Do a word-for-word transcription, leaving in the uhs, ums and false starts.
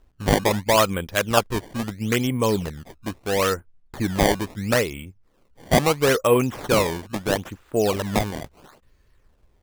The bombardment had not proceeded many moments before, to my dismay, some of their own shells began to fall among us.